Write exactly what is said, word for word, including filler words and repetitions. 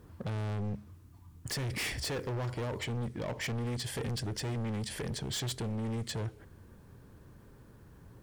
um, take take the wacky option. Option. You need to fit into the team. You need to fit into the system. You need to